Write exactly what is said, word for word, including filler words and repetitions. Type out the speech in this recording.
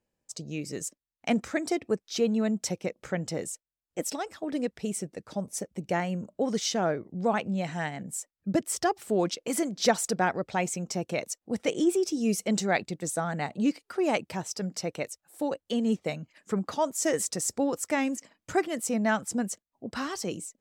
to users and printed with genuine ticket printers. It's like holding a piece of the concert, the game, or the show right in your hands. But StubForge isn't just about replacing tickets. With the easy-to-use interactive designer, you can create custom tickets for anything, from concerts to sports games, pregnancy announcements, or parties.